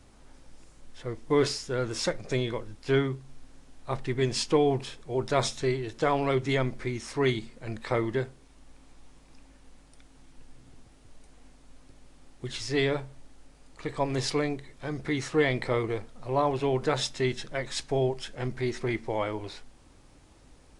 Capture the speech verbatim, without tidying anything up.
So of course uh, the second thing you've got to do after you've installed Audacity is download the M P three encoder, which is here. Click on this link. M P three encoder allows Audacity to export M P three files.